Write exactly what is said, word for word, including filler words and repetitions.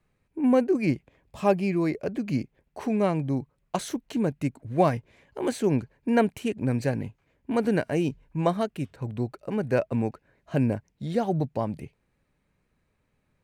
ꯃꯗꯨꯒꯤ ꯐꯥꯒꯤꯔꯣꯏ ꯑꯗꯨꯒꯤ ꯈꯨꯉꯥꯡꯗꯨ ꯑꯁꯨꯛꯀꯤ ꯃꯇꯤꯛ ꯋꯥꯏ ꯑꯃꯁꯨꯡ ꯅꯝꯊꯦꯛ-ꯅꯝꯖꯥꯅꯩ ꯃꯗꯨꯅ ꯑꯩ ꯃꯍꯥꯛꯀꯤ ꯊꯧꯗꯣꯛ ꯑꯃꯗ ꯑꯃꯨꯛ ꯍꯟꯅ ꯌꯥꯎꯕ ꯄꯥꯝꯗꯦ꯫